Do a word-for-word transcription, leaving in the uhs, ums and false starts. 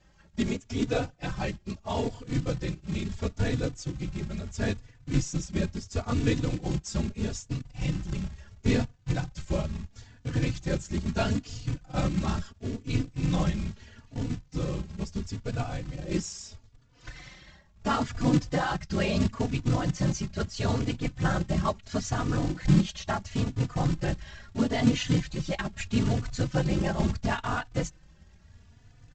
Die Mitglieder erhalten auch über den Mailverteiler zu gegebener Zeit Wissenswertes zur Anmeldung und zum ersten Handling der Plattform. Recht herzlichen Dank äh, nach O E neun. Und äh, was tut sich bei der A M R S? Da aufgrund der aktuellen Covid neunzehn Situation die geplante Hauptversammlung nicht stattfinden konnte, wurde eine schriftliche Abstimmung zur Verlängerung der A des